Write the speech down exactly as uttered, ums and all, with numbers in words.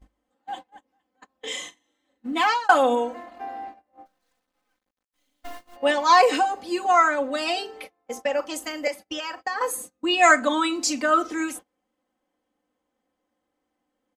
No. Well, I hope you are awake. Espero que estén despiertas. We are going to go through